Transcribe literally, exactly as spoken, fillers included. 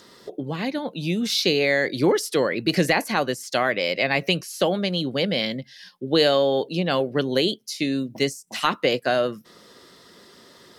Why don't you share your story? Because that's how this started. And I think so many women will, you know, relate to this topic of